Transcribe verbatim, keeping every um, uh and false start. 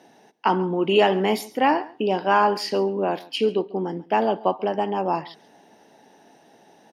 En morir el mestre, llegà el seu arxiu documental al poble de Navàs.